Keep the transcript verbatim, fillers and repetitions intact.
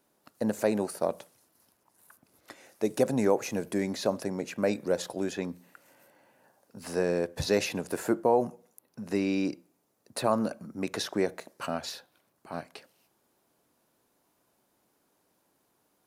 In the final third, that given the option of doing something which might risk losing the possession of the football, they turn, make a square pass back.